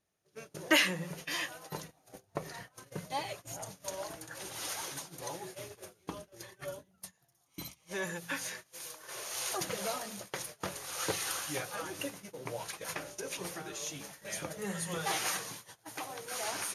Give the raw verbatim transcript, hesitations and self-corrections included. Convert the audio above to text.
Next. Oh, good on. Yeah, I would get people walk down. This one for the sheep, man. This one.